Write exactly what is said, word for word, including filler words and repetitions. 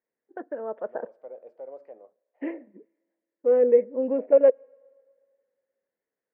No va a pasar. No, espere- esperemos que no. Vale, un gusto hablar.